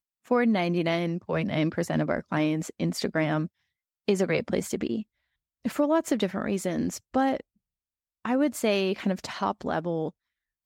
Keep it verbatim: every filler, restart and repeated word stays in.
for ninety-nine point nine percent of our clients, Instagram is a great place to be for lots of different reasons. But I would say kind of top level,